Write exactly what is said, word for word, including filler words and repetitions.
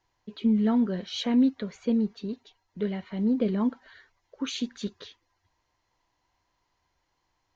C'est une langue chamito-sémitique de la famille des langues couchitiques.